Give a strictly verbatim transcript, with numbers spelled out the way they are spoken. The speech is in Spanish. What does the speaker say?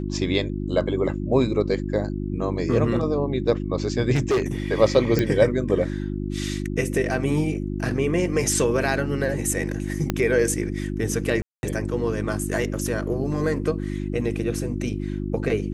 si bien la película es muy grotesca, no me dieron uh-huh. ganas de vomitar. No sé si a ti te, te pasó algo similar viéndola. Este, a mí, a mí me, me sobraron unas escenas, quiero decir. Pienso que hay, están como de más. Hay, o sea, hubo un momento en el que yo sentí, ok,